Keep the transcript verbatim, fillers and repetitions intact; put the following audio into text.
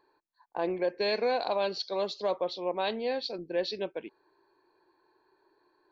A Anglaterra abans que les tropes alemanyes entressin a París.